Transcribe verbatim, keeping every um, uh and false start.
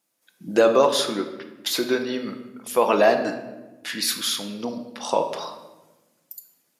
D'abord sous le pseudonyme Forlan, puis sous son nom propre.